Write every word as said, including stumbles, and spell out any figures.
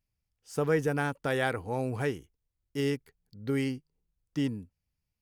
सबैजना तयार होऔँ है, एक, दुई, तिन